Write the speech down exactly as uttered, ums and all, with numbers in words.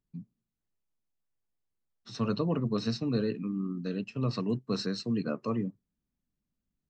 Sobre todo porque pues es un dere- el derecho a la salud, pues es obligatorio.